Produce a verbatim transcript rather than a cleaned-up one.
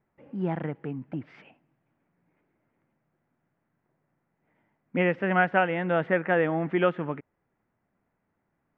y arrepentirse. Mire, esta semana estaba leyendo acerca de un filósofo que